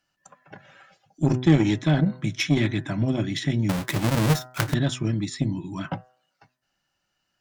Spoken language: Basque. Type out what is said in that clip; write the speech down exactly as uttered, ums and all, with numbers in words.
Urte horietan, bitxiak eta moda diseinuk eginez atera zuen bizimodua.